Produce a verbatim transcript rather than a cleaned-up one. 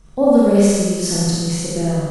All the rest leaves unto Mister Bell.